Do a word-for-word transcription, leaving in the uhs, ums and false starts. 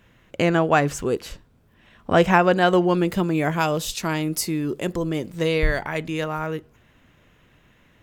and a wife switch. Like, have another woman come in your house trying to implement their ideology,